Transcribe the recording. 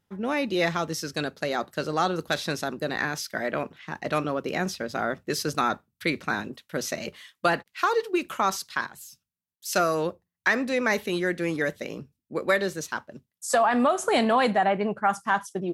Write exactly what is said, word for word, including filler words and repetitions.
have no idea how this is going to play out because a lot of the questions I'm going to ask her, I don't ha- I don't know what the answers are. This is not pre-planned per se. But how did we cross paths? So I'm doing my thing, you're doing your thing. W- where does this happen? So I'm mostly annoyed that I didn't cross paths with you